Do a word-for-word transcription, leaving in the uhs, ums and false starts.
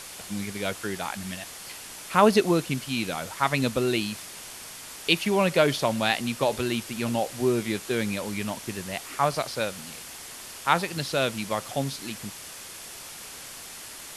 And we're going to go through that in a minute. How is it working for you, though? Having a belief, if you want to go somewhere and you've got a belief that you're not worthy of doing it or you're not good at it, how's that serving you? How's it going to serve you by constantly